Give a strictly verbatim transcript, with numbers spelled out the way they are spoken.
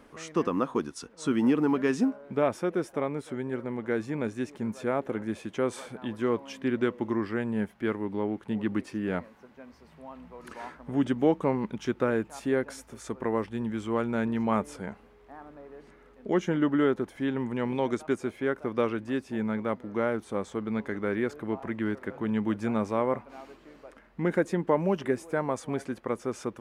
Что там находится? Сувенирный магазин? Да, с этой стороны сувенирный магазин, а здесь кинотеатр, где сейчас идет четыре дэ погружение в первую главу книги «Бытия». Вуди Боком читает текст в сопровождении визуальной анимации. Очень люблю этот фильм, в нем много спецэффектов, даже дети иногда пугаются, особенно когда резко выпрыгивает какой-нибудь динозавр. Мы хотим помочь гостям осмыслить процесс сотворения.